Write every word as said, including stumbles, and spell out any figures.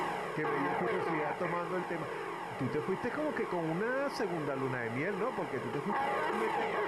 que me dio curiosidad tomando el tema. Tú te fuiste como que con una segunda luna de miel, ¿no? Porque tú te fuiste